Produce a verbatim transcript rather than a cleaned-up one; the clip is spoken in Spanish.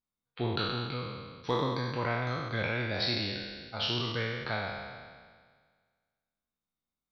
Punto, punto. Fue contemporáneo del rey de Asiria, Asur-bel-kala.